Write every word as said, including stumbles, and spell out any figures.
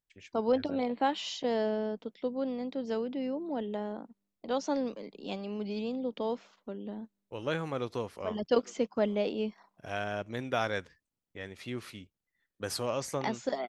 مش مش طب وانتوا ما مجهزة. ينفعش آه، تطلبوا ان انتوا تزودوا يوم، ولا انتوا اصلا يعني مديرين لطاف، ولا والله هما لطاف ولا اه. توكسيك ولا ايه؟ آه، من ده على ده، يعني في وفي. بس هو اصلا أصل